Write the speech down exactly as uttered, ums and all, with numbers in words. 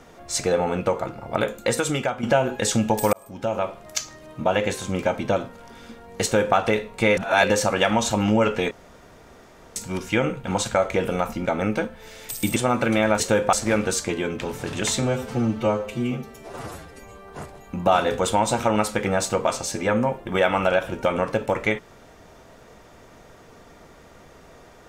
Así que de momento calma, ¿vale? Esto es mi capital, es un poco la putada, ¿vale? Que esto es mi capital. Esto de Pate, que desarrollamos a muerte institución. Hemos sacado aquí el renacimiento. Y tíos van a terminar el esto de Pate antes que yo, entonces. Yo si me junto aquí... Vale, pues vamos a dejar unas pequeñas tropas asediando. Y voy a mandar el ejército al norte porque...